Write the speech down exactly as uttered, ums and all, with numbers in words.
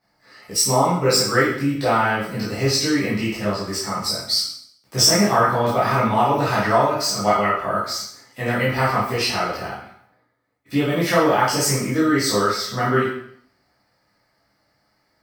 It's long, but it's a great deep dive into the history and details of these concepts. The second article is about how to model the hydraulics of whitewater parks and their impact on fish habitat. If you have any trouble accessing either resource, remember